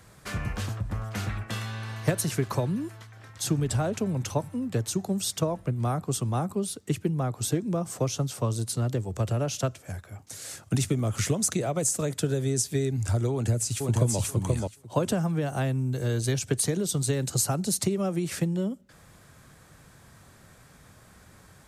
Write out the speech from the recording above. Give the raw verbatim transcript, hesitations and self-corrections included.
Herzlich willkommen zu Mit Haltung und Trocken, der Zukunftstalk mit Markus und Markus. Ich bin Markus Hilgenbach, Vorstandsvorsitzender der Wuppertaler Stadtwerke. Und ich bin Markus Schlomsky, Arbeitsdirektor der W S W. Hallo und herzlich willkommen, und herzlich willkommen auch von mir. Heute haben wir ein äh, sehr spezielles und sehr interessantes Thema, wie ich finde.